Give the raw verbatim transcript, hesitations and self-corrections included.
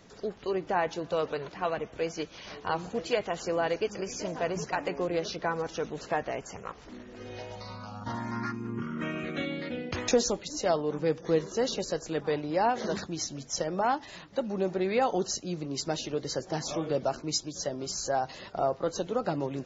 სკულპტურით დააჯილდოებენ მთავარი პრიზი ხუთი ათასი ლარი კი წლის სიმღერის კატეგორიაში გამარჯვებულს გადაეცემა. ჩვენს ოფიციალურ ვებგვერდზე შესაძლებელია ხმის მიცემა და ბუნებრივია ოცი ივნის, მაშინ როდესაც დასრულდება ხმის მიცემის პროცედურა გამოვლინკდება